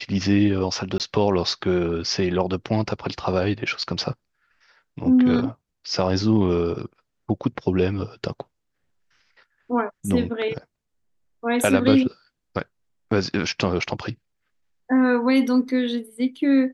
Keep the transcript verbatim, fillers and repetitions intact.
utilisé en salle de sport lorsque c'est l'heure de pointe après le travail, des choses comme ça. Donc, euh, Mhm. ça résout euh, beaucoup de problèmes euh, d'un coup. Ouais, c'est Donc, vrai. Ouais, à c'est la base, vrai. je- ouais. Vas-y, euh, je t'en, je t'en prie. Euh, ouais, donc euh, je disais que